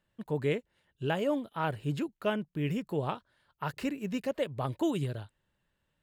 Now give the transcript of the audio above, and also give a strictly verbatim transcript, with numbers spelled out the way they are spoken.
ᱠᱚᱜᱮ ᱞᱟᱭᱚᱝ ᱟᱨ ᱦᱤᱡᱩᱜ ᱠᱟᱱ ᱯᱤᱲᱦᱤ ᱠᱚᱣᱟᱜ ᱟᱹᱠᱷᱤᱨ ᱤᱫᱤ ᱠᱟᱛᱮ ᱵᱟᱝᱠᱚ ᱩᱭᱦᱟᱹᱨᱟ ᱾